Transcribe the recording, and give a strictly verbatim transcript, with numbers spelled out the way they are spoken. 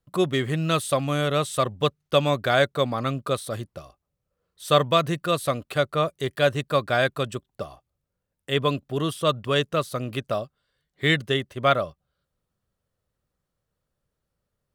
କୁ ବିଭିନ୍ନ ସମୟର ସର୍ବୋତ୍ତମ ଗାୟକମାନଙ୍କ ସହିତ ସର୍ବାଧିକ ସଂଖ୍ୟକ ଏକାଧିକ ଗାୟକ ଯୁକ୍ତ ଏବଂ ପୁରୁଷ ଦ୍ୱୈତ ସଙ୍ଗୀତ ହିଟ୍ ଦେଇଥିବାର